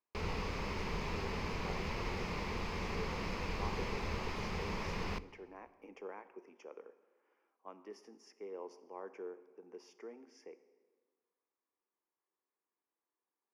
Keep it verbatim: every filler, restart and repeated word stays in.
Interact, interact with each other on distant scales larger than the string sig.